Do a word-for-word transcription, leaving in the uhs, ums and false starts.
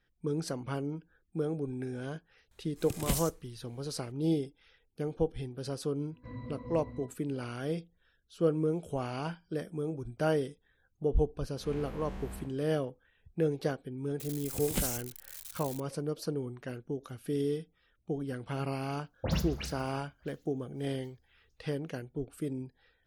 เมืองสัมพันธ์เมืองบุญเหนือที่ตกมาฮอดปีสองพันยี่สิบสามนี้ยังพบเห็นประชาชนลักลอบปลูกฟินหลายส่วนเมืองขวาและเมืองบุญใต้บ่พบประชาชนลักลอบปลูกฟินแล้วเนื่องจากเป็นเมืองที่มีโครงการเข้ามาสนับสนุนการปลูกกาแฟปลูกยางพาราปลูกซาและปลูกหมากแนงแทนการปลูกฟิน